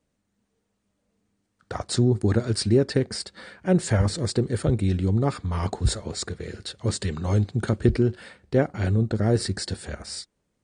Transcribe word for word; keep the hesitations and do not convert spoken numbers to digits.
Dazu wurde als Lehrtext ein Vers aus dem Evangelium nach Markus ausgewählt, aus dem neunten Kapitel, der einunddreißigste Vers.